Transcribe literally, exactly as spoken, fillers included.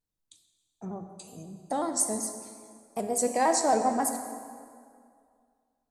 Ok, entonces, en ese caso, algo más